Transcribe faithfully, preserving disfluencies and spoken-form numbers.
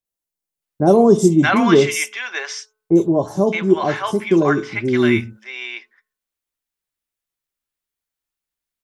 Not only should you, Not do, only this, should you do this, it will help, it you, will articulate help you articulate the, the